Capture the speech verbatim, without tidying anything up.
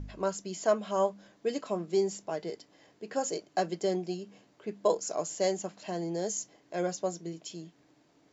must be somehow really convinced by it, because it evidently cripples our sense of cleanliness and responsibility.